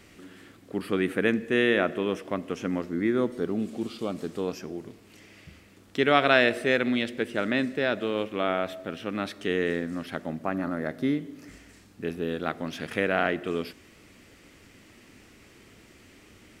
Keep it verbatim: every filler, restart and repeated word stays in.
Curso diferente a todos cuantos hemos vivido, pero un curso ante todo seguro. Quiero agradecer muy especialmente a todas las personas que nos acompañan hoy aquí, desde la consejera y todos.